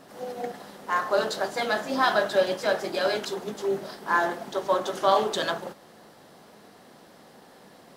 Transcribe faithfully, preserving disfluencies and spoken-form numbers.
Kwa hiyo tukasema si haba tuwaletee wateja wetu vitu tofauti tofauti na